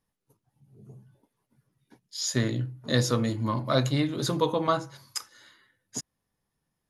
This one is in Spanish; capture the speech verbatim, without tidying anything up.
Sí, eso mismo. Aquí es un poco más